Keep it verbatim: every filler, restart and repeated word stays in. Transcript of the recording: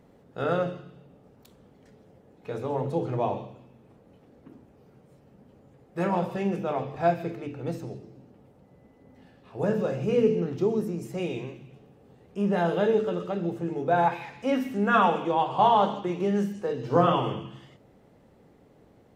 Huh? You guys know what I'm talking about. There are things that are perfectly permissible. However, here Ibn al-Jawzi is saying, إِذَا غَرِقَ الْقَلْبُ فِي الْمُبَاحِ, if now your heart begins to drown